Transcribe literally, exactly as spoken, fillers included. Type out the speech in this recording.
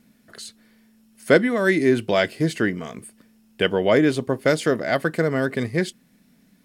February is Black History Month. Deborah White is a professor of African American history